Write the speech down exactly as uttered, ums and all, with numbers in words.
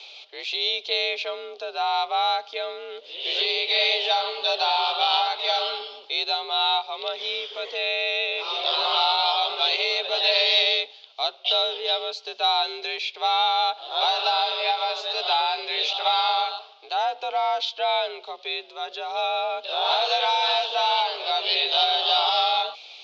ऋषिकेशं तदा वाक्यं ऋषिकेशं तदा वाक्यं इदमाहमहीपते इदमाहमहीपते अत्तव्यवस्थितान् दृष्ट्वा अत्तव्यवस्थितान् दृष्ट्वा धृतराष्ट्रान् कपिध्वजः धृतराष्ट्रान् कपिध्वजः